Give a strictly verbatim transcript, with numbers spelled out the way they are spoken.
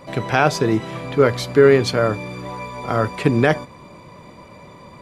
capacity to experience our, our connect